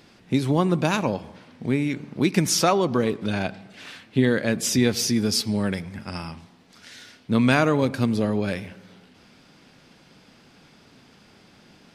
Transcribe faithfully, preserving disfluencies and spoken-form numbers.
He's won the battle. We we can celebrate that here at C F C this morning, uh, no matter what comes our way.